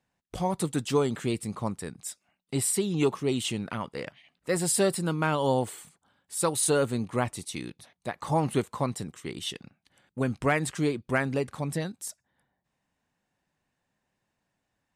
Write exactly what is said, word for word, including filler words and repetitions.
Part of the joy in creating content is seeing your creation out there. There's a certain amount of self-serving gratitude that comes with content creation. When brands create brand-led content,